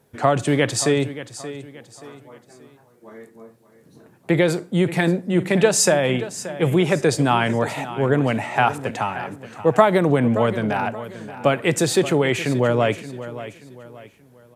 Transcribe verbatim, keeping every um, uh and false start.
cards do we get to see? Because you can you can just say, if we hit this nine, we're we're going to win half the time. We're probably going to win more than that. But it's a situation where like